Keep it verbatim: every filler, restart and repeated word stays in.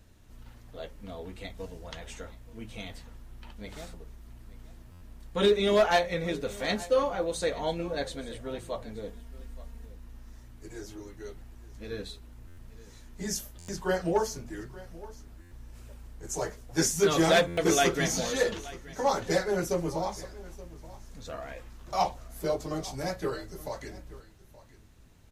Like, no, we can't go the one extra. We can't. And they canceled it. But it, you know what? I, in his defense, though, I will say all new X-Men is really fucking good. It is really good. It is. He's he's Grant Morrison, dude. Grant Morrison. It's like this is a no, gem. I've never liked Grant Morrison. Shit. Come on, Batman and Son was awesome. It's all right. Oh, failed to mention that during the fucking